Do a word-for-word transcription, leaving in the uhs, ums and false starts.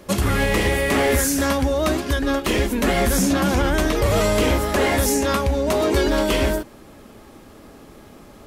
Praise. Give praise. Give praise.